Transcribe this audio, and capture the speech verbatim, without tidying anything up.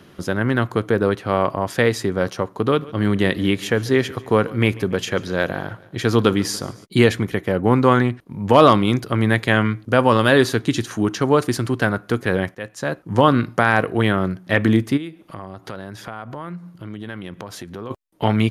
az enemin, akkor például, hogyha a fejszével csapkodod, ami ugye jégsebzés, akkor még többet sebzel rá, és ez oda-vissza. Ilyesmikre kell gondolni, valamint, ami nekem bevallom először kicsit furcsa volt, viszont utána tökre megtetszett. Van pár olyan ability a talentfában, ami ugye nem ilyen passzív dolog, amik